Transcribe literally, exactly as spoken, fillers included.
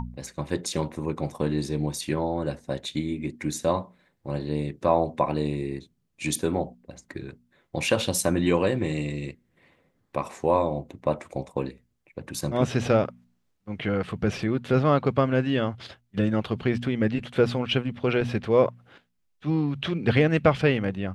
Parce qu'en fait, si on pouvait contrôler les émotions, la fatigue et tout ça, on n'allait pas en parler justement. Parce que on cherche à s'améliorer, mais parfois, on peut pas tout contrôler. Tu vois, tout Non, c'est simplement. ça. Donc, euh, faut passer outre. De toute façon, un copain me l'a dit, hein. Il a une entreprise, tout. Il m'a dit, de toute façon, le chef du projet, c'est toi. Tout, tout, rien n'est parfait, il m'a dit, hein.